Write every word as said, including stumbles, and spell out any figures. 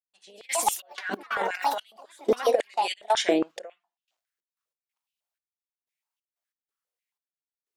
vigilia si svolge anche una maratona in costume per le vie del centro.